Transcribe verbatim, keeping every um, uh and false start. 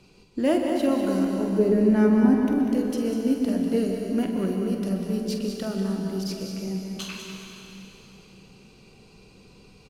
Lee obedo nam ma tute tye mita adek me o mita abic ki tono abic keken.